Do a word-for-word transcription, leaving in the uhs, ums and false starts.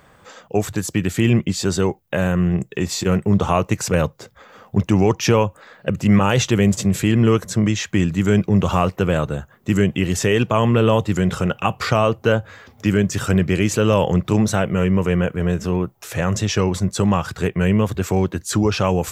Oft jetzt bei den Filmen ist ja so, ähm, ist ja ein Unterhaltungswert. Und du willst ja, die meisten, wenn sie einen Film schauen zum Beispiel, die wollen unterhalten werden. Die wollen ihre Seele baumeln lassen, die wollen können abschalten, die wollen sich können berieseln lassen. Und darum sagt man immer, wenn man, wenn man so Fernsehshows und so macht, redet man immer davon, der Zuschauer